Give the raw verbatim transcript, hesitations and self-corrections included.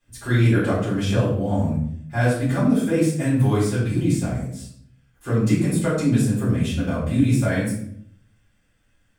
Its creator, Doctor Michelle Wong, has become the face and voice of beauty science. From deconstructing misinformation about beauty science